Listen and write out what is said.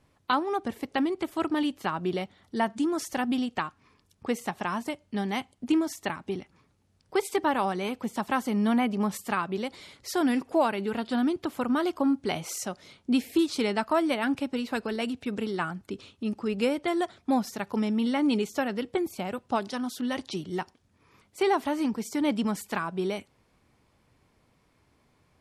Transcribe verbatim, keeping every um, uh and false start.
a uno perfettamente formalizzabile, la dimostrabilità. Questa frase non è dimostrabile. Queste parole, questa frase non è dimostrabile, sono il cuore di un ragionamento formale complesso, difficile da cogliere anche per i suoi colleghi più brillanti, in cui Gödel mostra come millenni di storia del pensiero poggiano sull'argilla. Se la frase in questione è dimostrabile,